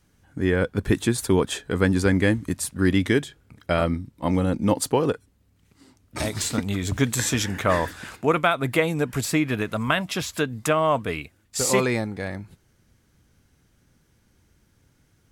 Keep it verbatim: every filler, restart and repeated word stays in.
the uh, the pictures to watch Avengers Endgame. It's really good. Um, I'm going to not spoil it. Excellent news. A good decision, Carl. What about the game that preceded it, the Manchester Derby? The C- Ollie Endgame.